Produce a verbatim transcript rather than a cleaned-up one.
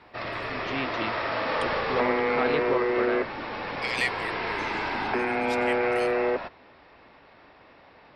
जी जी, plot खाली plot पड़ा है।